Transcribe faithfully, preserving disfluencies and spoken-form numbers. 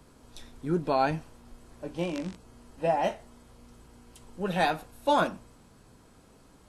You would buy a game that would have fun.